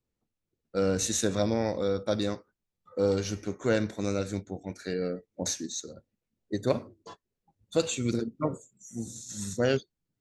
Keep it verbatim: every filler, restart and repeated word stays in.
Euh, si c'est vraiment euh, pas bien, euh, je peux quand même prendre un avion pour rentrer euh, en Suisse. Ouais. Et toi? Toi, tu voudrais bien v- v- voyager?